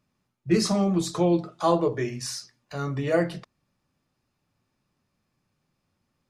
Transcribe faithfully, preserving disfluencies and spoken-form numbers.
This home was called Alva Base, and the architect